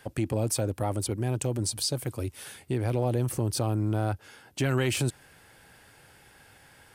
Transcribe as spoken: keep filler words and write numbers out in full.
people outside the province, but Manitobans specifically, you've had a lot of influence on uh, generations.